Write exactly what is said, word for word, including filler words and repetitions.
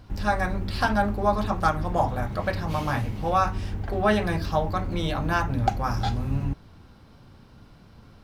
ถ้างั้นถ้างั้นกูว่าก็ทำตามเขาบอกแหละก็ไปทำมาใหม่เพราะว่ากูว่ายังไงเขาก็มีอำนาจเหนือกว่ามึง